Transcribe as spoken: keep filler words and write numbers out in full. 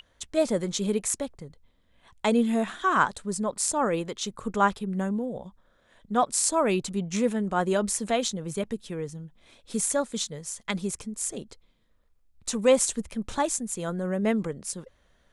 better than she had expected, and in her heart was not sorry that she could like him no more, not sorry to be driven by the observation of his epicurism, his selfishness, and his conceit, to rest with complacency on the remembrance of